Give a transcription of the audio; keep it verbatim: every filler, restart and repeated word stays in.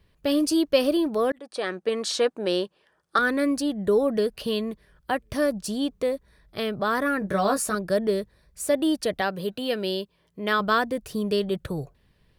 पंहिंजी पहिरीं world championship में आनंद जी डोड़ खेनि अठ जीत ऐं ॿारहां ड्रॉ सां गॾु सॼी चटाभेटीअ में नाबाद थींदे ॾिठो।